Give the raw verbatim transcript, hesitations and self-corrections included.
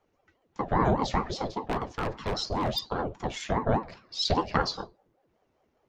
The borough is represented by the five councillors and the Sherwick City Council.